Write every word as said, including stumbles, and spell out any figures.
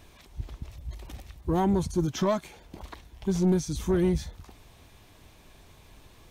We're almost to the truck. This is Missus Freeze.